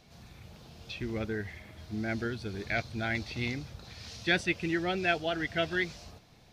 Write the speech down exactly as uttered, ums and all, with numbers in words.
Two other members of the F nine team. Jesse, can you run that water recovery?